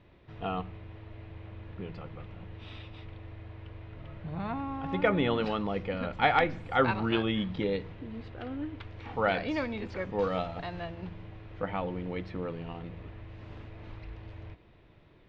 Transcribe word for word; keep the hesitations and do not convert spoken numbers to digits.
Oh. We don't talk about that. Uh, I think I'm the only one, like, uh, I, I, I really that. get prepped you know, when you just for, uh, and then... for Halloween way too early on.